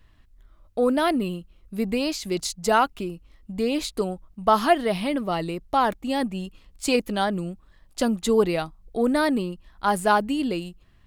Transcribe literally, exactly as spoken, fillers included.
ਉਨ੍ਹਾਂ ਨੇ ਵਿਦੇਸ਼ ਵਿੱਚ ਜਾ ਕੇ ਦੇਸ਼ ਤੋਂ ਬਾਹਰ ਰਹਿਣ ਵਾਲੇ ਭਾਰਤੀਆਂ ਦੀ ਚੇਤਨਾ ਨੂੰ ਝਕਝੋਰਿਆ, ਉਨ੍ਹਾਂ ਨੇ ਆਜ਼ਾਦੀ ਲਈ